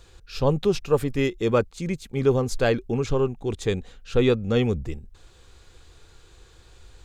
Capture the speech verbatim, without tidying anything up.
সন্তোষ ট্রফিতে এবার Ciric Milovan style অনুসরণ করছেন সৈয়দ নঈমুদ্দিন